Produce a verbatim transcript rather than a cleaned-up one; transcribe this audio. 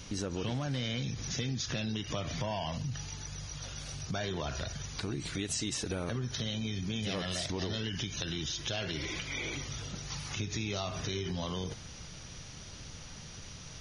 is avoided. So many things can be performed by water. Tolik věcí se dá Everything is being anal- analytically studied. Kiti, Aktir, Maro.